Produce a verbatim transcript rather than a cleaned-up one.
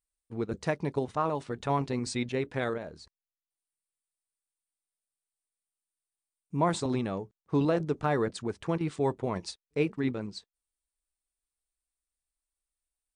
with a technical foul for taunting C J Perez. Marcelino, who led the Pirates with twenty-four points, eight rebounds,